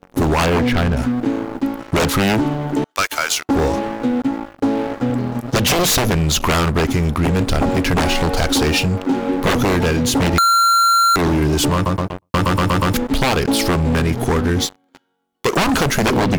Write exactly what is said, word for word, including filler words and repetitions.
The Wire China. Read for you by Kaiser Kuo. The G seven's groundbreaking agreement on international taxation, brokered at its meeting earlier this month, plots from many quarters. But one country that will be